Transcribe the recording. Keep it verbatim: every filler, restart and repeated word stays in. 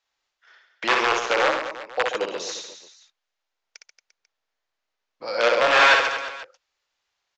Bir restoran otel odası. Ee,